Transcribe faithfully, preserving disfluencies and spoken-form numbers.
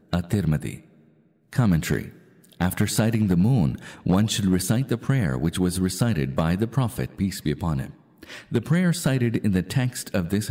At-Tirmidhi. Commentary. After sighting the moon, one should recite the prayer which was recited by the Prophet, peace be upon him. The prayer cited in the text of this